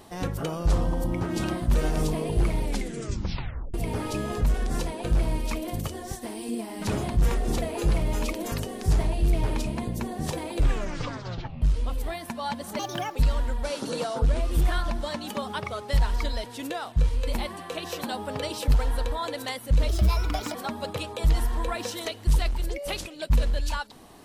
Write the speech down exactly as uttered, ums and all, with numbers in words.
You know, the education of a nation brings upon emancipation, elevation, not forgetting inspiration. Take a second and take a look at the life.